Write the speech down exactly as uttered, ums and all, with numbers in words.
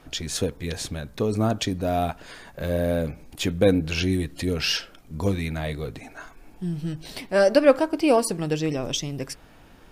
znači sve pjesme. To znači da e, će bend živjeti još godina i godina. Mm-hmm. E, dobro, kako ti osobno doživljavaš Indeks?